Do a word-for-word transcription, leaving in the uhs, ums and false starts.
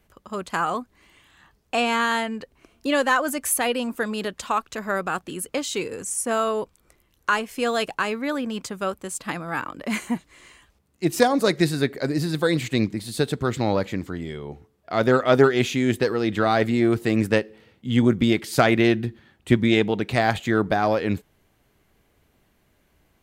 hotel. And, you know, that was exciting for me to talk to her about these issues. So I feel like I really need to vote this time around. It sounds like this is a this is a very interesting, this is such a personal election for you. Are there other issues that really drive you, things that you would be excited to be able to cast your ballot in?